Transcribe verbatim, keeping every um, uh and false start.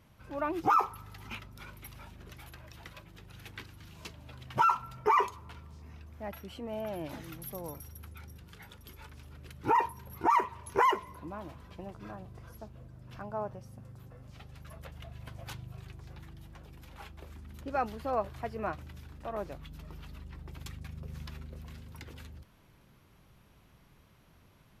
호랑이. 야, 조심해. 무서워. 그만해. 걔는 그만해. 됐어. 반가워 됐어. 디바 무서워. 하지마. 떨어져.